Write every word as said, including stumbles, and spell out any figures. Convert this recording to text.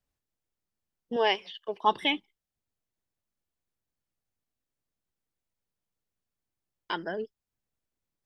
Ouais, je comprends. Après, ah bah oui.